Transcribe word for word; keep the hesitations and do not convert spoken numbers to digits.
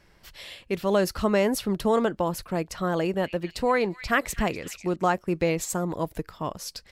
It follows comments from tournament boss Craig Tiley that the Victorian taxpayers would likely bear some of the cost.